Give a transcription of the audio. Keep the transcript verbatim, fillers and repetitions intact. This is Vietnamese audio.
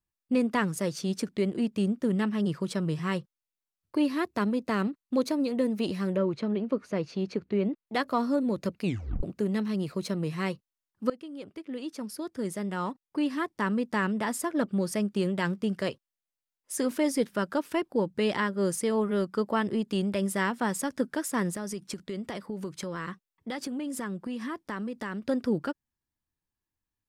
nền tảng giải trí trực tuyến uy tín từ năm hai nghìn không trăm mười hai. Q H tám mươi tám, một trong những đơn vị hàng đầu trong lĩnh vực giải trí trực tuyến, đã có hơn một thập kỷ cũng từ năm hai nghìn không trăm mười hai. Với kinh nghiệm tích lũy trong suốt thời gian đó, Q H tám mươi tám đã xác lập một danh tiếng đáng tin cậy. Sự phê duyệt và cấp phép của P A G C O R, cơ quan uy tín đánh giá và xác thực các sàn giao dịch trực tuyến tại khu vực châu Á, đã chứng minh rằng Q H tám mươi tám tuân thủ các